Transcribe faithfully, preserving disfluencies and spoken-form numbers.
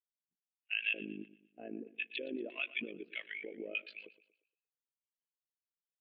And um, and the journey that I've been on discovering what works and what